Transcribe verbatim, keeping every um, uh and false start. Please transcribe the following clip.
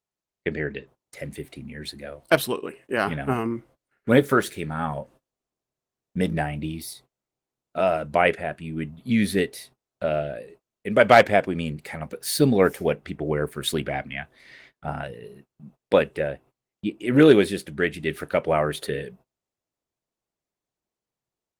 compared to ten, fifteen years ago. Absolutely. Yeah. You know, um, when it first came out, mid nineties, uh, BiPAP, you would use it. Uh, and by BiPAP, we mean kind of similar to what people wear for sleep apnea. Uh, but uh, it really was just a bridge you did for a couple hours to